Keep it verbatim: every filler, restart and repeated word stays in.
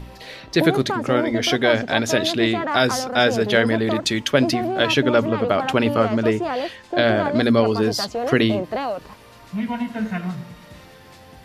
difficulty controlling your sugar, and essentially, as as uh, Jeremy alluded to, twenty a sugar level of about twenty-five milli, uh, millimoles is pretty